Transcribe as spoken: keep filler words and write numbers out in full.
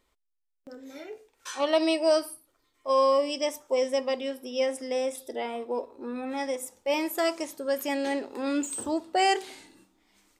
Mamá. Hola amigos, hoy después de varios días les traigo una despensa que estuve haciendo en un súper.